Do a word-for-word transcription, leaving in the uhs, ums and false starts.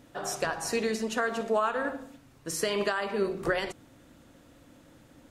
Scott Souter's in charge of water, the same guy who granted